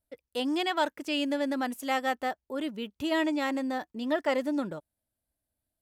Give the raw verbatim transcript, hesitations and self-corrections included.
എങ്ങനെ വർക്ക് ചെയ്യുന്നുവെന്ന് മനസിലാകാത്ത ഒരു വിഡ്ഢിയാണ് ഞാനെന്ന് നിങ്ങൾ കരുതുന്നുണ്ടോ?